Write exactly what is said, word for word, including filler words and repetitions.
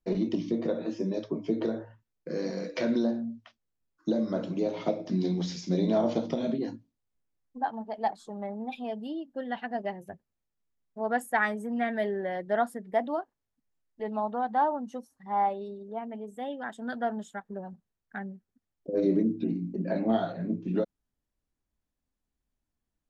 بقيه الفكره بحيث ان هي تكون فكره آه، كامله لما تقوليها لحد من المستثمرين يعرف يقتنع بيها. لا ما تقلقش من الناحية دي، كل حاجة جاهزة. هو بس عايزين نعمل دراسة جدوى للموضوع ده ونشوف هيعمل ازاي عشان نقدر نشرح لهم عنه. طيب انت الانواع، يعني انت دلوقتي